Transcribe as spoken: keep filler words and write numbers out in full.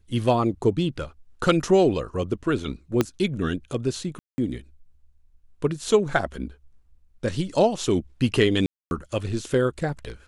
Ivan Kobita, controller of the prison, was ignorant of the secret union. But it so happened that he also became enamored of his fair captive.